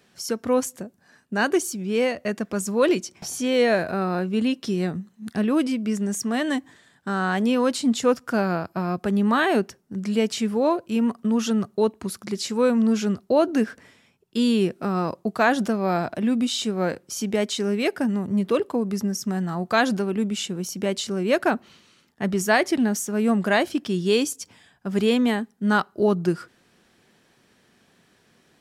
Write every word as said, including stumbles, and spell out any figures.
Все просто. Надо себе это позволить. Все э, великие люди, бизнесмены, э, они очень четко э, понимают, для чего им нужен отпуск, для чего им нужен отдых. И э, у каждого любящего себя человека, ну не только у бизнесмена, а у каждого любящего себя человека обязательно в своем графике есть время на отдых.